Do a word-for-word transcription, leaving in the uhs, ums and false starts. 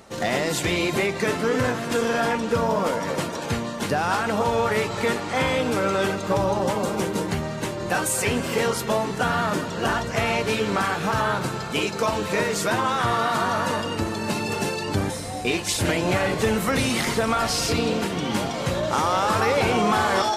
En zweef ik het luchtruim door, dan hoor ik een engelenkoor. Dat zingt heel spontaan, laat Eddie maar gaan, die komt heus wel aan. Ik spring uit een vliegmachine, alleen maar